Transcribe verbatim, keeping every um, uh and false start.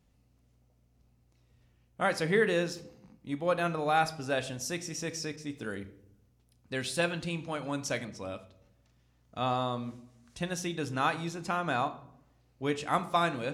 All right, so here it is. You boil it down to the last possession, sixty-six sixty-three. There's seventeen point one seconds left. Um, Tennessee does not use a timeout, which I'm fine with.